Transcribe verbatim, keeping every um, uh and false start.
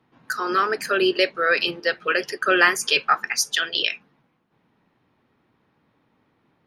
economically liberal in the political landscape of Estonia.